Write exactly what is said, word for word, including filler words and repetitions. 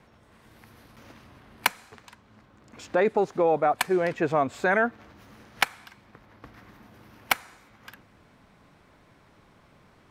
Staples go about two inches on center.